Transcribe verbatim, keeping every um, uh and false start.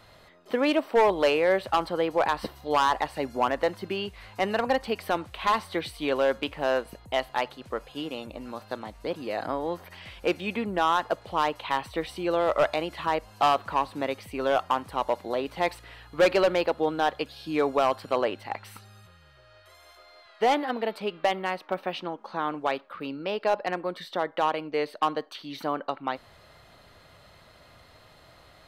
three to four layers until they were as flat as I wanted them to be, and then I'm going to take some caster sealer because, as I keep repeating in most of my videos, if you do not apply caster sealer or any type of cosmetic sealer on top of latex, regular makeup will not adhere well to the latex. Then I'm going to take Ben Nye's Professional Clown White Cream Makeup, and I'm going to start dotting this on the T-zone of my